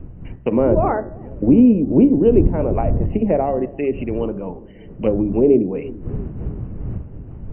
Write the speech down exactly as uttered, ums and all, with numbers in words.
So mind you, we we really kind of like, because she had already said she didn't want to go, but we went anyway.